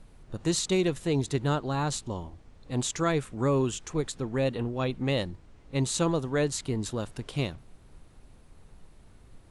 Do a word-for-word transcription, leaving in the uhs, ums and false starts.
But this state of things did not last long, and strife rose twixt the red and white men, and some of the redskins left the camp.